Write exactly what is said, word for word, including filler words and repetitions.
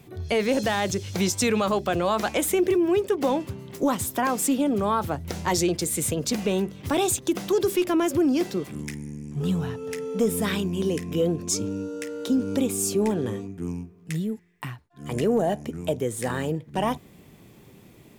É verdade. Vestir uma roupa nova é sempre muito bom. O astral se renova. A gente se sente bem. Parece que tudo fica mais bonito. New Up. Design elegante que impressiona. New Up. A New Up é design para